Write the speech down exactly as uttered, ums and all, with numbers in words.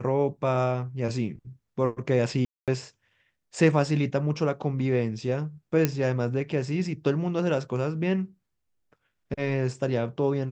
ropa y así, porque así pues se facilita mucho la convivencia, pues y además de que así, si todo el mundo hace las cosas bien, eh, estaría todo bien